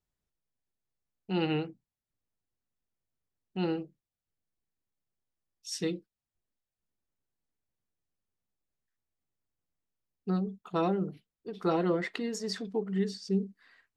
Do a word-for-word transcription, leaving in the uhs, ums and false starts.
Uhum, uhum, sim, não, claro, é claro, eu acho que existe um pouco disso, sim.